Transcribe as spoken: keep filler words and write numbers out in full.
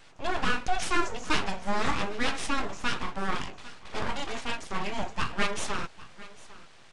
No, there are two cells beside the girl and one cell beside the boy. The only difference for you is that one cell.